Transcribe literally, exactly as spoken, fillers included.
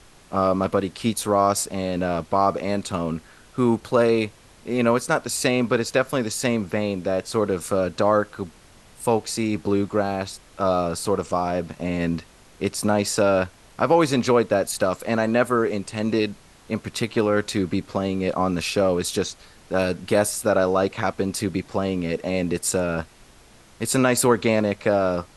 uh, my buddy Keats Ross and uh, Bob Antone, who play. You know, it's not the same, but it's definitely the same vein. That sort of uh, dark, folksy bluegrass uh, sort of vibe, and it's nice. Uh, I've always enjoyed that stuff, and I never intended, in particular, to be playing it on the show. It's just uh, guests that I like happen to be playing it, and it's uh, it's a nice organic uh,